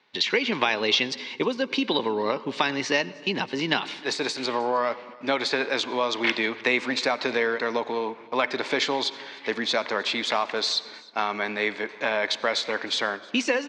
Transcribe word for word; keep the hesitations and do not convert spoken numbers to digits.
registration violations, it was the people of Aurora who finally said, enough is enough. The citizens of Aurora notice it as well as we do. They've reached out to their, their local elected officials. They've reached out to our chief's office, um, and they've uh, expressed their concern. He says